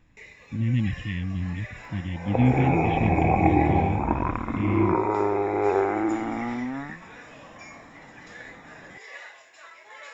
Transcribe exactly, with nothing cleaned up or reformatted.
nem egy helyen vannak, vagy egy időben, és nem tudnak